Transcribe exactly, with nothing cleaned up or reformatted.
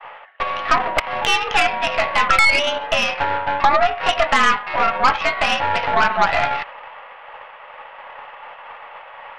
Skincare secret number three is always take a bath or wash your face with warm water.